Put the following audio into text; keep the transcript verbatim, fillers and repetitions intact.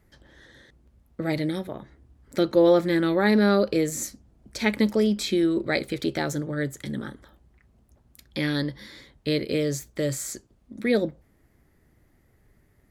write a novel. The goal of NaNoWriMo is technically to write fifty thousand words in a month. And it is this real